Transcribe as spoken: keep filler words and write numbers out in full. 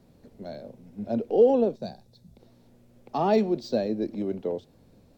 mail, and all of that, I would say that you endorse